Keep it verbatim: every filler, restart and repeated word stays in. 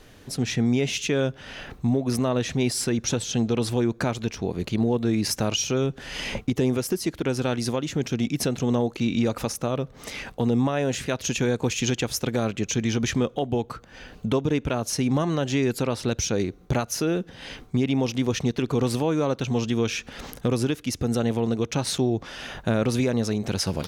się mieście mógł znaleźć miejsce i przestrzeń do rozwoju każdy człowiek, i młody, i starszy. I te inwestycje, które zrealizowaliśmy, czyli i Centrum Nauki, i Aquastar, one mają świadczyć o jakości życia w Stargardzie, czyli żebyśmy obok dobrej pracy i mam nadzieję coraz lepszej pracy mieli możliwość nie tylko rozwoju, ale też możliwość rozrywki, spędzania wolnego czasu, rozwijania zainteresowań.